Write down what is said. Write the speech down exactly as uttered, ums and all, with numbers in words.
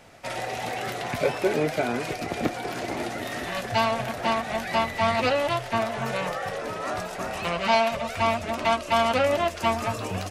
That's certainly fine.